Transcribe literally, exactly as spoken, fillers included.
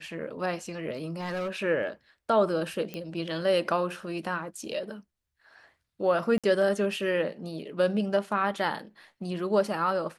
是外星人应该都是道德水平比人类高出一大截的。我会觉得，就是你文明的发展，你如果想要有